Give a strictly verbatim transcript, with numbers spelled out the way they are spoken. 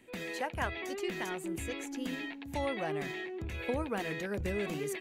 Check out the two thousand sixteen four runner. four runner durability is